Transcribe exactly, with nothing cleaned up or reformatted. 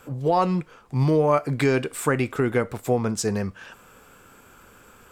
one more good Freddy Krueger performance in him.